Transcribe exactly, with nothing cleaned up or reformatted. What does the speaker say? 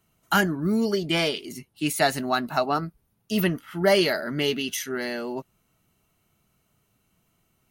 Unruly days, he says in one poem. Even prayer may be true.